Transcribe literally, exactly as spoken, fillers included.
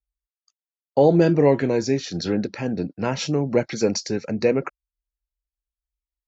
All member organizations are independent, national, representative, and democratic.